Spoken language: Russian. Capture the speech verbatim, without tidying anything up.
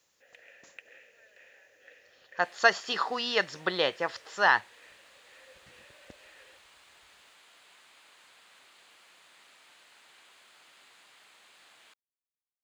Отсоси хуец, блядь, овца.